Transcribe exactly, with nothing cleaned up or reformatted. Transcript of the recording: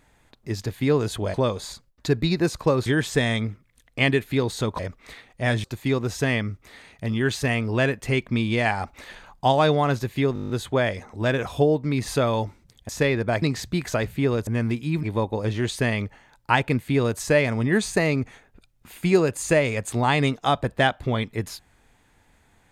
is to feel this way. Close. To be this close, you're saying, and it feels so close, as to feel the same. And you're saying, let it take me, yeah. All I want is to feel this way. Let it hold me so. Say the beginning speaks, I feel it. And then the evening vocal, as you're saying, I can feel it say. And when you're saying feel it say, it's lining up at that point. It's